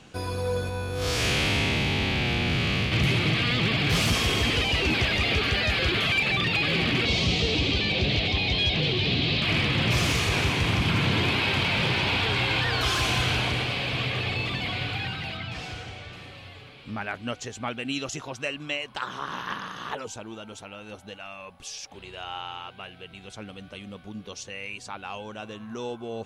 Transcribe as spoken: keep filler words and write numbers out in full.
Malas noches, malvenidos hijos del metal. Los saludan los saludos de la obscuridad. Malvenidos al noventa y uno punto seis, a la hora del lobo.